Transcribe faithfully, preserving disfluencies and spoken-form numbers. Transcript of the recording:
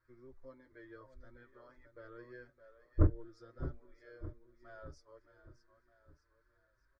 شروع کنیم به یافتن راهی برای پل زدن روی مرزها.